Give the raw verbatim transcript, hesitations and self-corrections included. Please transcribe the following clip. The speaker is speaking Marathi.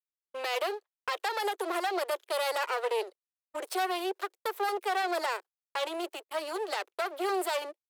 मॅडम, आता मला तुम्हाला मदत करायला आवडेल. पुढच्या वेळी फक्त फोन करा मला आणि मी तिथं येऊन लॅपटॉप घेऊन जाईन.